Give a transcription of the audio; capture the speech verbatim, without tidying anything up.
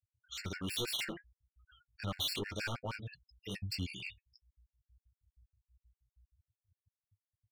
for the resistor, and I'll store that one in D.